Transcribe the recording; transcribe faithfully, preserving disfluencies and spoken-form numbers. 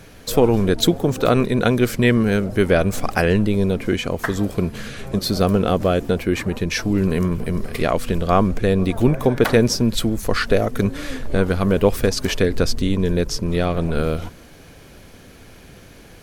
Herausforderungen der Zukunft an, in Angriff nehmen. Wir werden vor allen Dingen natürlich auch versuchen, in Zusammenarbeit natürlich mit den Schulen im, im, ja, auf den Rahmenplänen die Grundkompetenzen zu verstärken. Wir haben ja doch festgestellt, dass die in den letzten Jahren äh,